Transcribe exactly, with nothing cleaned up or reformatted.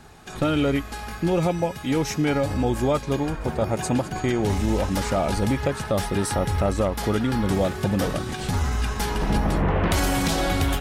تن لري نور هم یو شمېر موضوعات لرو خو تر هر څه مخکې ورجو احمد شاه عزبي ته تاسو لپاره تازه کورنۍ نړیوال خبرونه وړاندې